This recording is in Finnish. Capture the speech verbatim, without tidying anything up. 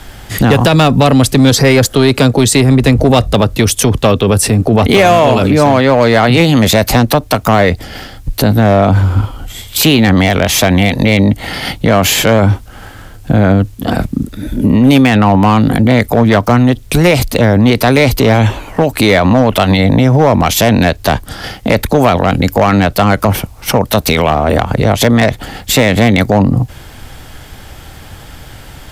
Joo. Ja tämä varmasti myös heijastuu ikään kuin siihen, miten kuvattavat just suhtautuvat siihen kuvattavan joo, olemiseen. Joo, joo, ja ihmisethän totta kai tätä, siinä mielessä, niin, niin jos ö, ö, nimenomaan ne, joka nyt lehti, niitä lehtiä luki ja muuta, niin, niin huomasi sen, että, että kuvalla niin kuin annetaan aika suurta tilaa ja, ja se, me, se, se niin kuin